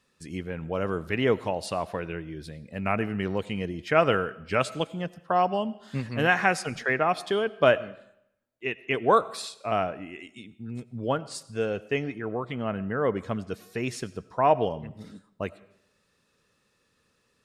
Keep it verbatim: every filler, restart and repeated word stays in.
even whatever video call software they're using, and not even be looking at each other, just looking at the problem. Mm-hmm. And that has some trade-offs to it, but it, it works. Uh, once the thing that you're working on in Miro becomes the face of the problem, mm-hmm. like